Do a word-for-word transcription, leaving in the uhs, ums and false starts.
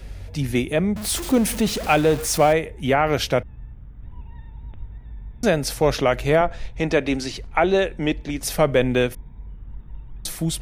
die W M zukünftig alle zwei Jahre statt. Konsensvorschlag her, hinter dem sich alle Mitgliedsverbände Fußball